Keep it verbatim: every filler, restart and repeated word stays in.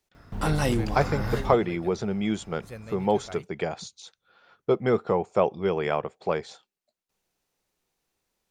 อะไรวI think the party was an amusement for most of the guests, but Mirko felt really out of place.